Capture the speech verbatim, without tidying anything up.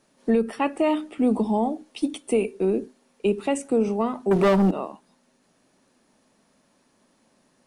Le cratère plus grand, Pictet E, est presque joint au bord nord.